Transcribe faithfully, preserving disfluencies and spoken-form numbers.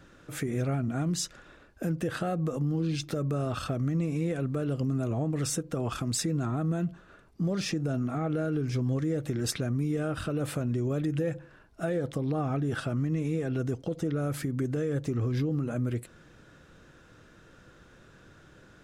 في إيران أمس انتخاب مجتبى خامنئي البالغ من العمر ستة وخمسين عاما مرشدا أعلى للجمهورية الإسلامية خلفا لوالده آية الله علي خامنئي الذي قتل في بداية الهجوم الأمريكي.